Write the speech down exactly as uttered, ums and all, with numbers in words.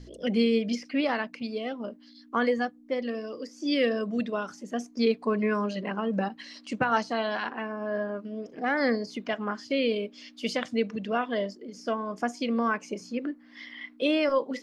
des biscuits à la cuillère. On les appelle euh, aussi euh, boudoirs. C'est ça ce qui est connu en général. Bah, tu pars à, à, à un supermarché et tu cherches des boudoirs. euh, Ils sont facilement accessibles. Et euh, aussi,